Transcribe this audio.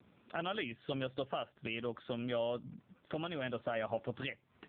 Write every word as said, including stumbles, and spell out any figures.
analys som jag står fast vid och som jag, får man nog ändå säga, har fått rätt